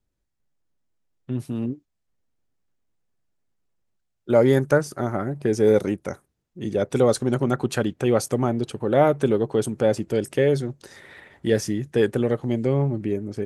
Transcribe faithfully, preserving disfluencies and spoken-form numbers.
Ujú. Lo avientas, ajá, que se derrita. Y ya te lo vas comiendo con una cucharita y vas tomando chocolate, luego coges un pedacito del queso y así. Te, te lo recomiendo muy bien, no sé.